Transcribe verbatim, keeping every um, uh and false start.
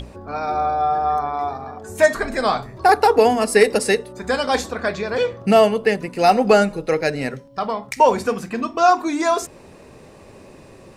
Uh, cento e quarenta e nove. Tá, tá bom, aceito, aceito. Você tem um negócio de trocar dinheiro aí? Não, não tenho, tem que ir lá no banco trocar dinheiro. Tá bom. Bom, estamos aqui no banco e eu...